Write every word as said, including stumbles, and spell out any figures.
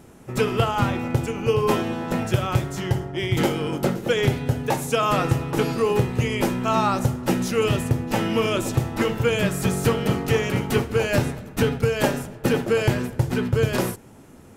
To life, to love, to die, to heal, the faith that starts, the broken hearts, the trust you must confess to someone getting the best, the best, the best, the best.